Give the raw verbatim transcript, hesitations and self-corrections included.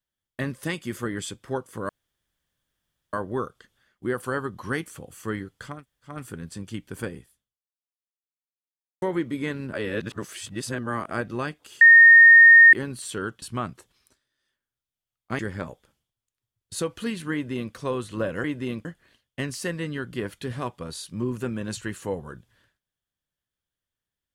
And thank you for your support for our, our work. We are forever grateful for your con confidence in Keep the Faith. Before we begin December, I'd like to insert this month. I need your help. So please read the enclosed letter, read the and send in your gift to help us move the ministry forward.